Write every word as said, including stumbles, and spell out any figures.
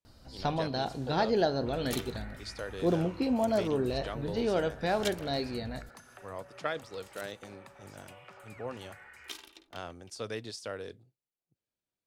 சமந்தா காஜல் அகர்வால் நடிக்கிறாங்க. ஒரு முக்கியமான ரோல்ல விஜயோட favourite நாயகியான where all the tribes lived, right, in in, uh, in Borneo, um, and so they just started